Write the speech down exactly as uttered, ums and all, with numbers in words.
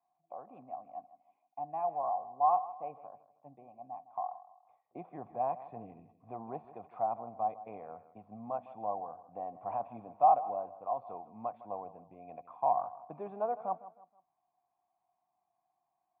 thirty million. And now we're a lot safer than being in that car. If you're vaccinated, the risk of traveling by air is much lower than perhaps you even thought it was, but also much lower than being in a car. But there's another comp-